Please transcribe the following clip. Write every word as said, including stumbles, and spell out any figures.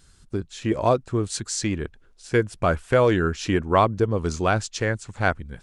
that she ought to have succeeded, since by failure she had robbed him of his last chance of happiness.